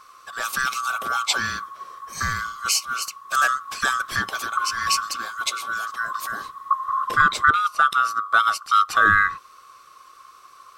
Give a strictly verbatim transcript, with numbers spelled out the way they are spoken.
and we have fans that approach it, and just, just, and then begin the deep conversation to it, which is really important for me. Coach, what do you think is the best detail